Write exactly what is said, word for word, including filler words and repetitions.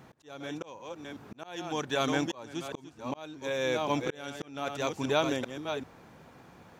na imordi amen quoi juste comme mal compréhension na ti akunde amen